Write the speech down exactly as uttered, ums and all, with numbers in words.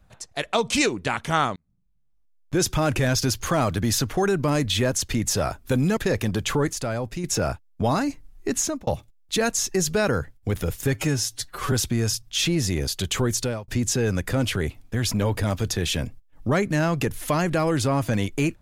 at L Q dot com. This podcast is proud to be supported by Jets Pizza, the no pick in Detroit-style pizza. Why? It's simple. Jets is better. With the thickest, crispiest, cheesiest Detroit-style pizza in the country, there's no competition. Right now, get five dollars off any eight